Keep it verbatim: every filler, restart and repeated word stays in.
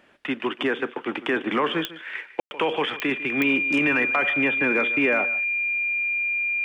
την Τουρκία σε προκλητικές δηλώσεις. Ο στόχος αυτή τη στιγμή είναι να υπάρξει μια συνεργασία